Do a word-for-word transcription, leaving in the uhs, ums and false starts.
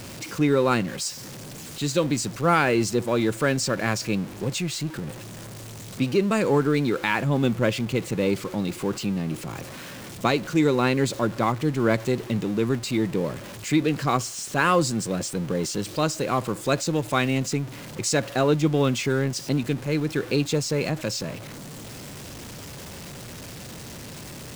clear aligners. Just don't be surprised if all your friends start asking, what's your secret? Begin by ordering your at-home impression kit today for only fourteen ninety-five. Byte clear aligners are doctor-directed and delivered to your door. Treatment costs thousands less than braces, plus they offer flexible financing, accept eligible insurance, and you can pay with your H S A F S A.